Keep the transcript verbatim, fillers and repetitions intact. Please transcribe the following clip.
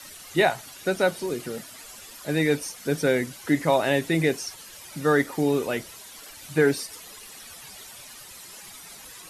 Yeah, that's absolutely true. I think that's that's a good call, and I think it's very cool that like there's